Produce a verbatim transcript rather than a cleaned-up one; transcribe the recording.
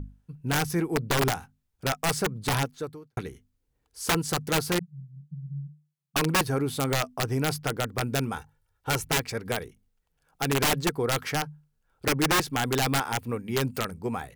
नासिर-उद-दौला र असफ जाह चतुर्थले सन् सत्र सय अङ्ग्रेजहरूसँग अधीनस्थ गठबन्धनमा हस्ताक्षर गरे अनि राज्यको रक्षा र विदेश मामिलामा आफ्नो नियन्त्रण गुमाए।